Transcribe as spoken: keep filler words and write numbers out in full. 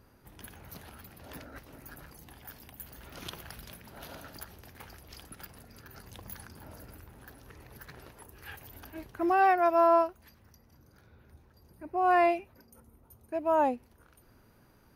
Come on, Rebel. Good boy. Good boy.